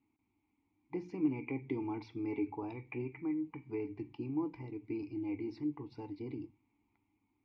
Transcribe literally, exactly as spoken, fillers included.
Disseminated tumors may require treatment with chemotherapy in addition to surgery.